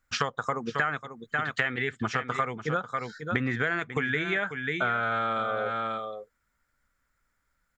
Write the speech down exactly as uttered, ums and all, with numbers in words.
مشروع التخرج بتاعنا كنت بتعمل ايه في مشروع التخرج كده؟ بالنسبه لنا الكليه آه